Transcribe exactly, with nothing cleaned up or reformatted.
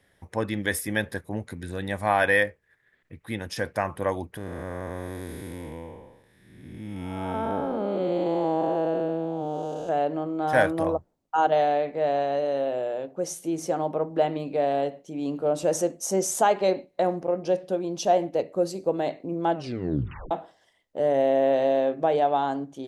un po' di investimento e comunque bisogna fare, e qui non c'è tanto la cultura. Cioè, non, non Certo, lasciare che questi siano problemi che ti vincono. Cioè, se, se sai che è un progetto vincente, così come immagino, eh, vai avanti.